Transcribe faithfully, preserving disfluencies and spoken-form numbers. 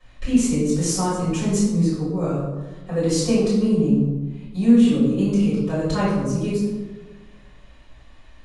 Pieces, besides the intrinsic musical worth, have a distinct meaning, usually indicated by the titles used.